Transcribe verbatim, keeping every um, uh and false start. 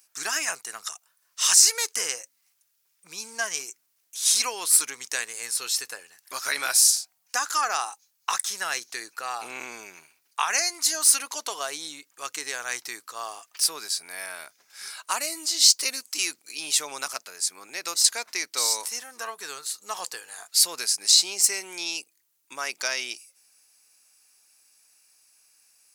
ブライアンってなんか初めてみんなに披露するみたいに演奏してたよね。わかります。だから飽きないというか、うん、アレンジをすることがいいわけではないというか。そうですね。アレンジしてるっていう印象もなかったですもんね。どっちかっていうとしてるんだろうけどなかったよね。そうですね。新鮮に毎回